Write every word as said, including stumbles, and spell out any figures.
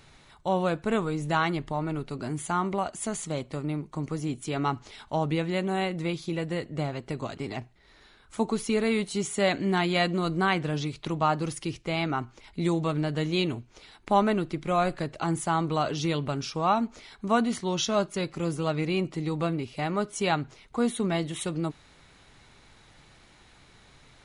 Ovo je prvo izdanje pomenutog ansambla sa svetovnim kompozicijama. Objavljeno je dve hiljade devete. godine. Fokusirajući se na jednu od najdražih trubadurskih tema, ljubav na daljinu, pomenuti projekat ansambla Gilles Banchois vodi slušaoce kroz lavirint ljubavnih emocija koje su međusobno